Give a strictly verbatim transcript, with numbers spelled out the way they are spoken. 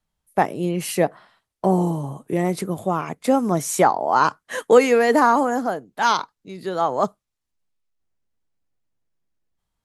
反应是，哦，原来这个画这么小啊，我以为它会很大，你知道吗？